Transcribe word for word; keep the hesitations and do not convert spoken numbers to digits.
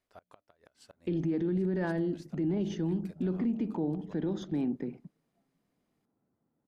El diario liberal The Nation lo criticó ferozmente.